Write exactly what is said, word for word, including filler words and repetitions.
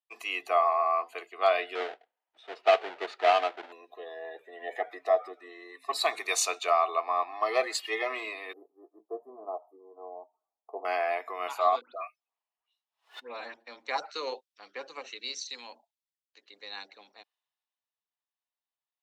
sentita, perché vai, io sono stato in Toscana comunque, quindi mi è capitato di, forse anche di assaggiarla, ma magari spiegami un attimo com'è, com'è fatta. Allora, è un piatto, è un piatto facilissimo, perché viene anche un,